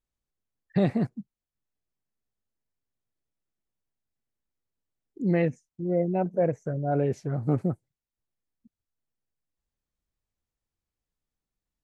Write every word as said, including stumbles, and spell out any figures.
Me suena personal eso.